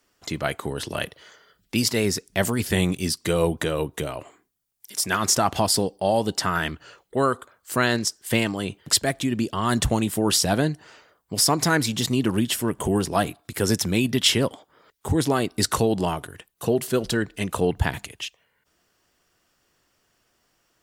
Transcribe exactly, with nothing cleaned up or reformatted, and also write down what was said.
to buy Coors Light. These days, everything is go, go, go. It's nonstop hustle all the time. Work, friends, family expect you to be on twenty-four seven. Well, sometimes you just need to reach for a Coors Light because it's made to chill. Coors Light is cold lagered, cold filtered, and cold packaged.